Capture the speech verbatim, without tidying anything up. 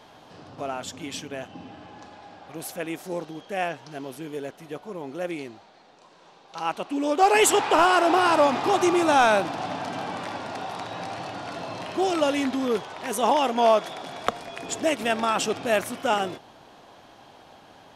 Balázs későre rossz felé fordult el, nem az ővé lett így a korong. Levin át a túloldalra, és ott a három három, Cody Millen! Góllal indul ez a harmad, és negyven másodperc után